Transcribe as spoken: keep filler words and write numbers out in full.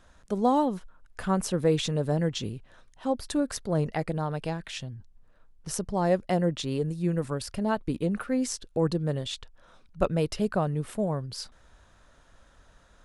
The law of conservation of energy helps to explain economic action. The supply of energy in the universe cannot be increased or diminished, but may take on new forms.